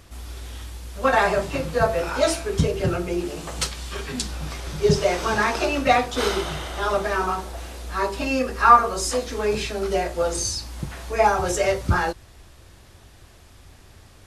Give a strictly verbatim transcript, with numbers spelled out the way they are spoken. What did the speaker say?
what I have picked up at this particular meeting is that when I came back to Alabama, I came out of a situation that was where I was at my